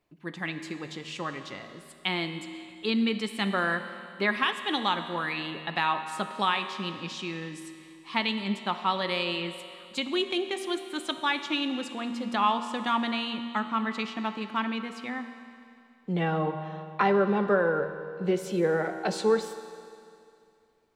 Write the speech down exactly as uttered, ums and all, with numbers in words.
returning to, which is shortages. And in mid-December, there has been a lot of worry about supply chain issues heading into the holidays. Did we think this was the supply chain was going to also dominate our conversation about the economy this year? No. I remember this year, a source